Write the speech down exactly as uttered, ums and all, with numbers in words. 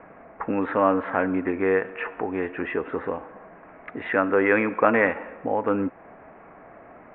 풍성한 삶이 되게 축복해 주시옵소서. 이 시간도 영육간의 모든